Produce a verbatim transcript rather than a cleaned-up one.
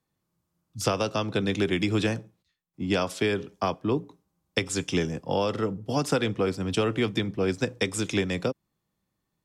ज़्यादा काम करने के लिए रेडी हो जाएं या फिर आप लोग एग्जिट ले लें। और बहुत सारे एम्प्लॉयज़ ने, मेजॉरिटी ऑफ द एम्प्लॉयज़ ने एग्जिट लेने का